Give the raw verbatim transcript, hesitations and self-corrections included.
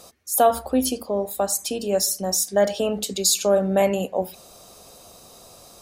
Self-critical fastidiousness led him to destroy many of